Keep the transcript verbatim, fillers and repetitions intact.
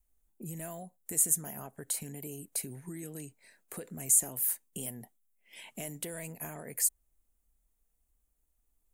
you know, this is my opportunity to really put myself in. And during our experience,